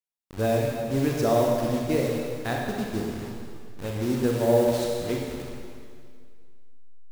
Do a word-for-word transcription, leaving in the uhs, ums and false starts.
Then he resolved to begin at the beginning and read them all straight